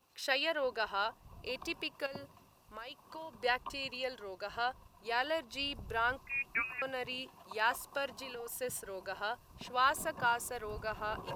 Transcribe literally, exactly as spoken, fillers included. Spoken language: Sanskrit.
क्षयरोगः, एटिपिकल माइकोबैक्टीरियल रोगः, एलर्जी, ब्रांकोनरी, यास्पर्जिलोसिस रोगः, श्वासकासरोगः